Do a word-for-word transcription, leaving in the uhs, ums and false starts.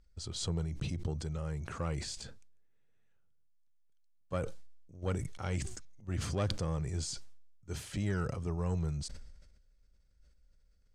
because of so many people denying Christ. But what I th- reflect on is the fear of the Romans